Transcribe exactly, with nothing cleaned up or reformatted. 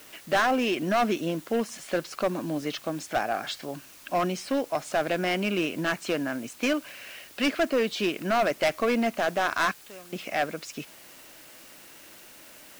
dali novi impuls srpskom muzičkom stvaralaštvu. Oni su osavremenili nacionalni stil, prihvatajući nove tekovine tada aktuelnih evropskih